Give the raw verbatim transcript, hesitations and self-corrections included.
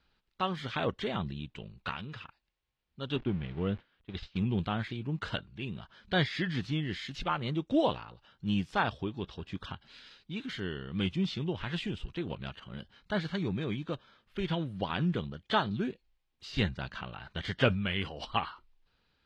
当时还有这样的一种感慨，那这对美国人这个行动当然是一种肯定啊。但时至今日，十七八年就过来了，你再回过头去看，一个是美军行动还是迅速，这个我们要承认，但是它有没有一个非常完整的战略？现在看来那是真没有啊。